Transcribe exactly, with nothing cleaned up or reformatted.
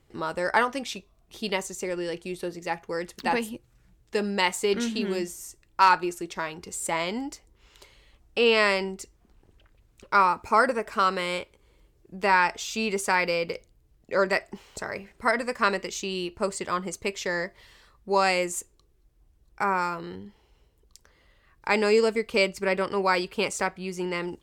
mother. I don't think she he necessarily, like, used those exact words, but that's but he, the message mm-hmm. he was obviously trying to send. And uh, part of the comment that she decided, or that, sorry, part of the comment that she posted on his picture was, um, I know you love your kids, but I don't know why you can't stop using them